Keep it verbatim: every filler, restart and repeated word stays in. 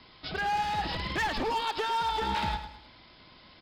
Explode!